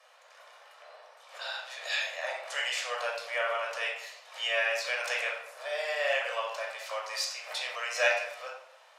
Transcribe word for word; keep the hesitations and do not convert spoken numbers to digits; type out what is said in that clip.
I'm pretty sure that we are gonna take, yeah, it's gonna take a very long time before this steam chamber is active, but